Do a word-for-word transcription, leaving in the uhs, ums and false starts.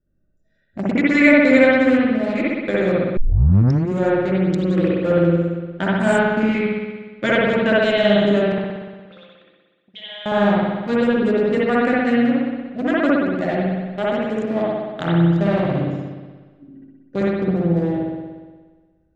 Así que estoy aquí haciendo un mensaje, pero igual que muchos lectores. Ajá, sí, pero pues también ya, pues los lectores van creciendo. Una posibilidad, ahora mismo a muchos, pues como